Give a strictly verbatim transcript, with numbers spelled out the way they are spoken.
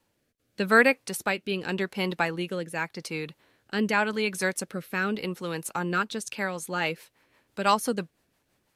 The verdict, despite being underpinned by legal exactitude, undoubtedly exerts a profound influence on not just Carol's life, but also the